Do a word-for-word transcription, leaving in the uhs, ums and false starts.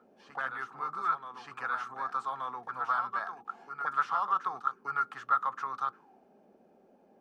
Szervusz mögül sikeres volt az analóg november. Kedves hallgatók, önök is bekapcsolhat.